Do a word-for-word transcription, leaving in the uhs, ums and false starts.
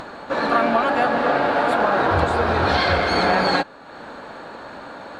Terang banget ya.